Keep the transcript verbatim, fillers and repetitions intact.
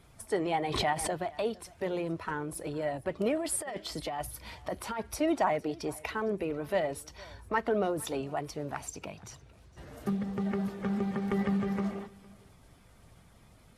in the N H S over eight billion pounds a year, but new research suggests that type two diabetes can be reversed. Michael Mosley went to investigate.